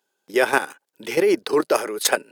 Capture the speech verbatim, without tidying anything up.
यहाँ धेरै धूर्तहरू छन्।